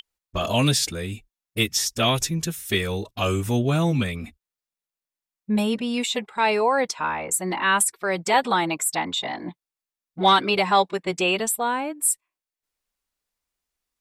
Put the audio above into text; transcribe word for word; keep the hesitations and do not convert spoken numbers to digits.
But honestly, it's starting to feel overwhelming. Maybe you should prioritize and ask for a deadline extension. Want me to help with the data slides?